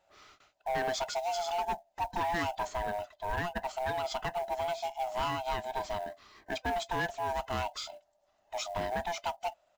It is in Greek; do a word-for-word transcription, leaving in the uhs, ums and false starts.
Να μας εξηγήσεις λίγο πιο πολύ το θέμα μέχρι τώρα, υποφελόμενοι σε κάποιον που δεν έχει ιδέα για αυτό το θέμα. Μας πάνε στο άρθρο δεκαέξι του συντάγματος και τι